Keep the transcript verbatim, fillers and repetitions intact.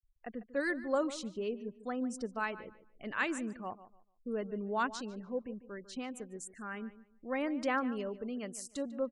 At the third blow she gave, the flames divided, and Eisenkopf, who had been watching and hoping for a chance of this kind, ran down the opening and stood